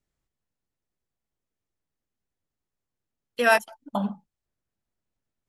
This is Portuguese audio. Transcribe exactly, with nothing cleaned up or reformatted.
Eu acho que não.